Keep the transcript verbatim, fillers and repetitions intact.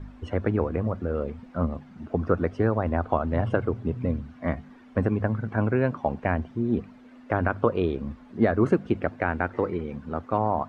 ใช้ประโยชน์ได้หมดเลยเออผมจดเลคเชอร์ไว้นะพอเนี้ยสรุปนิดนึงอ่ะมันจะมีทั้งทั้งเรื่องของการที่การรักตัวเองอย่ารู้สึกผิดกับการรักตัวเองแล้วก็